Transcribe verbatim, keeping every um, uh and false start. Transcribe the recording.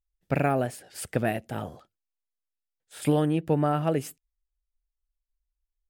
Prales vzkvétal. Sloni pomáhali